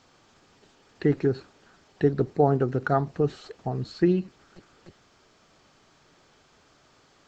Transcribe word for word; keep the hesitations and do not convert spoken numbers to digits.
Take your take the point of the compass on C.